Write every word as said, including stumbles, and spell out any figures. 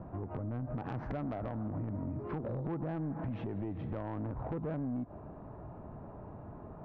بکنن من اصلا برام مهم نیست. تو خودم پیش وجدان خودم